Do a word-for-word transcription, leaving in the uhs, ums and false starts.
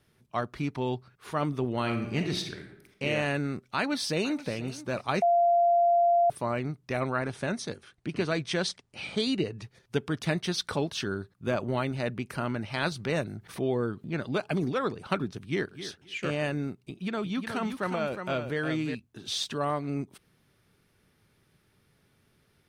are people from the wine industry. Yeah. And I was saying I things saying that I find downright offensive because I just hated the pretentious culture that wine had become and has been for, you know, li- I mean, literally hundreds of years. years sure. And, you know, you, you come, know, you from, come a, from a, a very a, a strong